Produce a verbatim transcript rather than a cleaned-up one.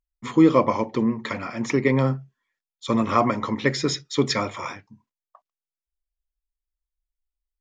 früherer Behauptungen keine Einzelgänger, sondern haben ein komplexes Sozialverhalten.